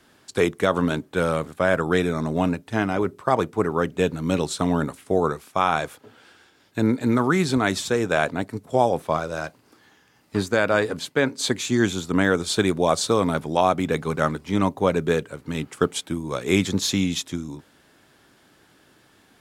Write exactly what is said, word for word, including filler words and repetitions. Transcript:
state government, uh, if I had to rate it on a one to ten, I would probably put it right dead in the middle, somewhere in a four to five. And and the reason I say that, and I can qualify that, is that I have spent six years as the mayor of the city of Wasilla, and I've lobbied. I go down to Juneau quite a bit. I've made trips to uh, agencies, to